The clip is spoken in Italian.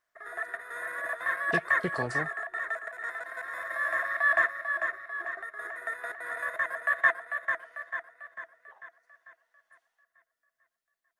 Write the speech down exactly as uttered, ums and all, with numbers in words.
Che, che cosa?